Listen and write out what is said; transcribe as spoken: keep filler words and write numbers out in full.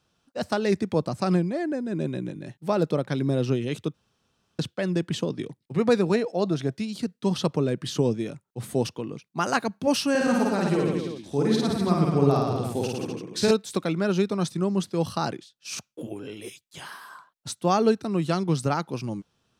Δεν θα λέει τίποτα. Θα είναι ναι, ναι, ναι, ναι, ναι, ναι. Βάλε τώρα Καλημέρα Ζωή. Έχει το πέντε επεισόδιο. Το οποίο, by the way, όντως, γιατί είχε τόσα πολλά επεισόδια ο Φόσκολος. Μαλάκα, πόσο έγραφε ο Καριώτης. Χωρίς να θυμάμαι πολλά από το Φόσκολο. Ξέρω ότι στο Καλημέρα Ζωή ήταν ο αστυνόμος Θεοχάρης. Σκουλίκια. Στο άλλο ήταν ο Γιάνγκος Δράκος, νομίζω.